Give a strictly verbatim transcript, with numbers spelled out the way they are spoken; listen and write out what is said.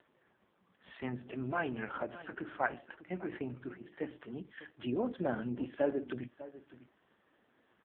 Since the miner had sacrificed everything to his destiny, the old man decided to be